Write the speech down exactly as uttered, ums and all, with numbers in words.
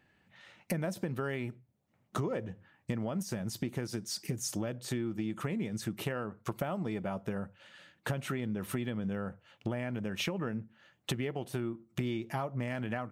And that's been very good in one sense, because it's it's led to the Ukrainians, who care profoundly about their country and their freedom and their land and their children, to be able to be outmanned and